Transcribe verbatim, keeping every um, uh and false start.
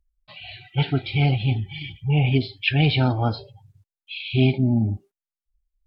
It would tell him where his treasure was hidden.